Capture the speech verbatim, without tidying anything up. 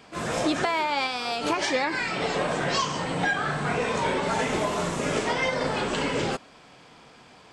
预备，开始。